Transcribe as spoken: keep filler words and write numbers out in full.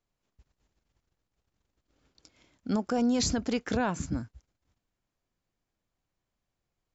ну конечно прекрасно